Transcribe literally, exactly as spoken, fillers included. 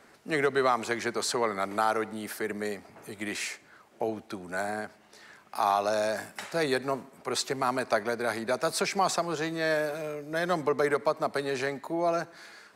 Někdo by vám řekl, že to jsou ale nadnárodní firmy, i když ó dva ne, ale to je jedno, prostě máme takhle drahý data, což má samozřejmě nejenom blbej dopad na peněženku, ale